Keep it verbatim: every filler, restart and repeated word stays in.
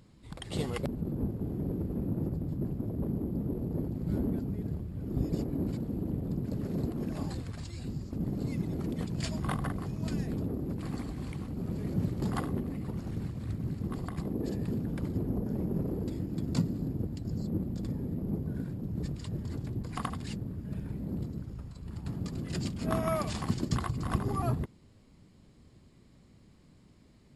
Camera.